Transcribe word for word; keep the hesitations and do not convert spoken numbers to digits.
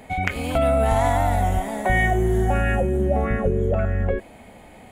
Been around.